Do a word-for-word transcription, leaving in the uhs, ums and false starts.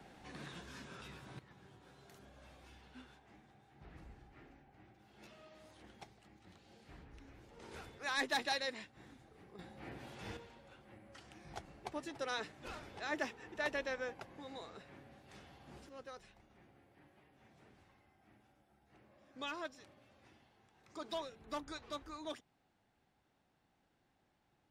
あ、痛い痛い痛い痛い。ポチッとな。あ、痛い痛い痛い痛い痛い。もうもう。ちょっと待って待って。マジ。これど毒毒動き。